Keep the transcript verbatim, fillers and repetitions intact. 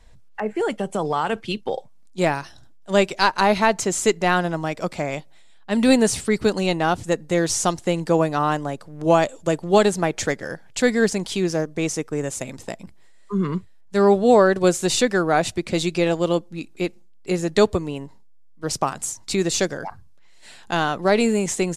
I feel like that's a lot of people. Yeah. Like I, I had to sit down and I'm like, okay, I'm doing this frequently enough that there's something going on. Like what, like what is my trigger? Triggers and cues are basically the same thing. Mm-hmm. The reward was the sugar rush because you get a little, it is a dopamine response to the sugar. Yeah. Uh, writing these things